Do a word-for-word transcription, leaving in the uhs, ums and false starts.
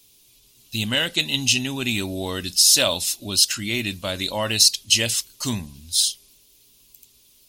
The American Ingenuity Award itself was created by the artist Jeff Koons.